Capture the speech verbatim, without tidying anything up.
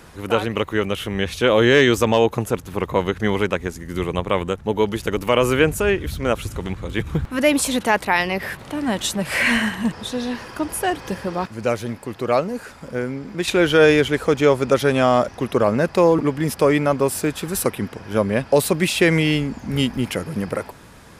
Wydarzeń tak. brakuje w naszym mieście. Ojeju, za mało koncertów rockowych, mimo że i tak jest ich dużo, naprawdę. Mogło być tego dwa razy więcej i w sumie na wszystko bym chodził. Wydaje mi się, że teatralnych. Tanecznych. Myślę, że koncerty chyba. Wydarzeń kulturalnych? Myślę, że jeżeli chodzi o wydarzenia kulturalne, to Lublin stoi na dosyć wysokim poziomie. Osobiście mi ni- niczego nie brakuje.